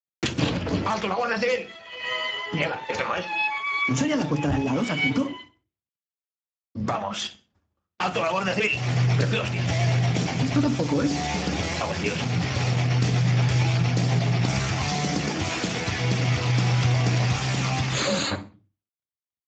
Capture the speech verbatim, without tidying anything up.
¡Alto, la Guardia Civil! Mierda, ¿esto no es? ¿No sería la puesta de al lado, sargento? Vamos. ¡Alto, la Guardia Civil! ¡Pero qué hostia! Esto tampoco es. Vamos, Dios.